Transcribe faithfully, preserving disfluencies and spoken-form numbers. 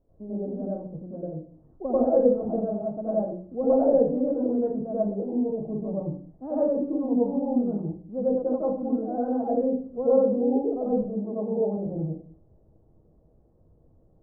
من السلام وهذا المحدث السلام وهذا جميع الأمة الإسلامية أمور كتبهم هذا شيء مفهوم منه إذا التطفل الآن عليه ورده رد المفهوم منه